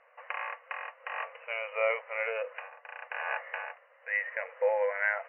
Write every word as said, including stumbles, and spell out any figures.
As soon as I open it up, these come boiling out.